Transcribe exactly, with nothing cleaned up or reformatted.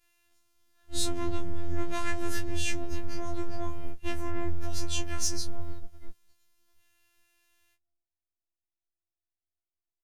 Cependant, le barème d'attribution des points de points évolue dans cette super saison.